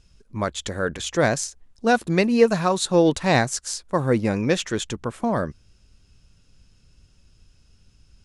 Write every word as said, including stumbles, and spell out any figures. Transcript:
much to her distress, left many of the household tasks for her young mistress to perform.